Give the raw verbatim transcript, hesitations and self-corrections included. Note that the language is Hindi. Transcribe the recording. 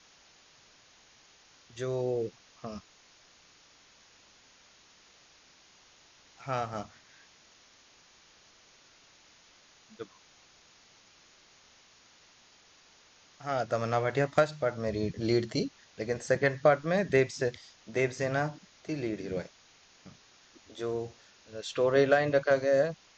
जो हाँ हाँ हाँ। जो हाँ, तमन्ना भाटिया फर्स्ट पार्ट में लीड थी, लेकिन सेकंड पार्ट में देव से देव सेना थी लीड हीरोइन। जो स्टोरी लाइन रखा गया है।